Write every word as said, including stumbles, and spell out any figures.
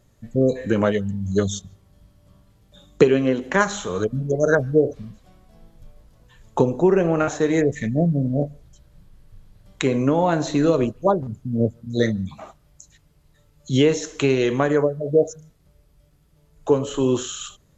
de Mario Vargas Llosa. Pero en el caso de Mario Vargas Llosa, concurren una serie de fenómenos que no han sido habituales en nuestra lengua. Y es que Mario Vargas Llosa, con sus